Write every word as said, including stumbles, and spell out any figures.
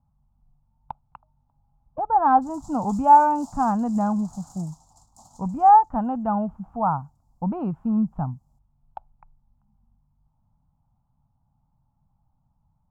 Ebe na adze nti na obiara nka ne dan ho fufu. Obiara ka ne dan ho fufu a obeye fintam.